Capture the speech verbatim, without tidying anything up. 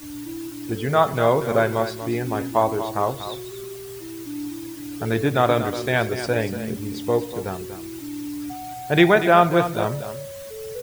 Did you not know that I must be in my Father's house? And they did not understand the saying that he spoke to them. And he went down with them,